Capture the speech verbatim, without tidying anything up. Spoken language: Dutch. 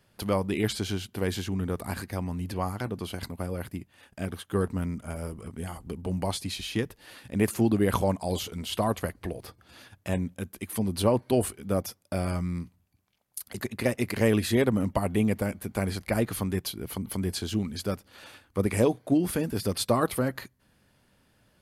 Terwijl de eerste se- twee seizoenen dat eigenlijk helemaal niet waren. Dat was echt nog heel erg die Alex Kurtzman uh, ja, bombastische shit. En dit voelde weer gewoon als een Star Trek plot. En het, ik vond het zo tof dat... Um, ik, ik, ik realiseerde me een paar dingen t- t- tijdens het kijken van dit, van, van dit seizoen. Is dat, wat ik heel cool vind, is dat Star Trek...